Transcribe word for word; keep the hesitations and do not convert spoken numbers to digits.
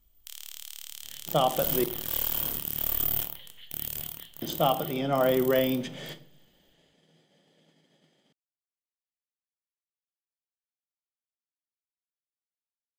Stop at the stop at the N R A range.